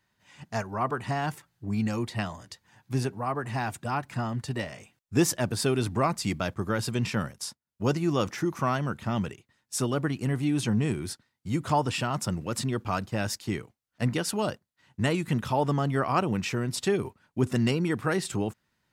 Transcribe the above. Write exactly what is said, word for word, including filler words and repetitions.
At Robert Half, we know talent. Visit robert half dot com today. This episode is brought to you by Progressive Insurance. Whether you love true crime or comedy, celebrity interviews or news, you call the shots on what's in your podcast queue. And guess what? Now you can call them on your auto insurance too with the Name Your Price tool.